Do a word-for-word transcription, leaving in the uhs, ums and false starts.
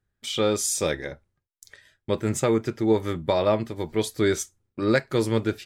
przez Segę. Bo ten cały tytułowy Balam to po prostu jest lekko zmodyfikowany